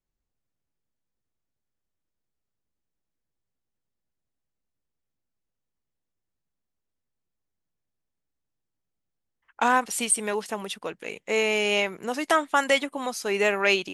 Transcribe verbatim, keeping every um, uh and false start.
Ah, sí, sí, me gusta mucho Coldplay. Eh, no soy tan fan de ellos como soy de Radio.